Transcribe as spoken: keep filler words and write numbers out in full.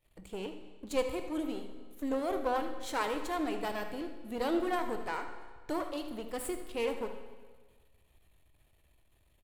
थे जेथे पूर्वी फ्लोअरबॉल शाळेच्या मैदानातील विरंगुळा होता तो एक विकसित खेळ होता.